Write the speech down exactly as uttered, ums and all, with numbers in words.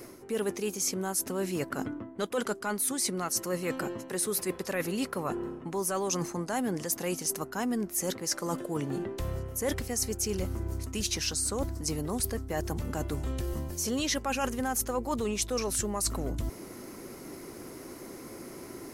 первой трети семнадцатого века. Но только к концу семнадцатого века в присутствии Петра Великого был заложен фундамент для строительства каменной церкви с колокольней. Церковь осветили в тысяча шестьсот девяносто пятом году. Сильнейший пожар двенадцатого года уничтожил всю Москву.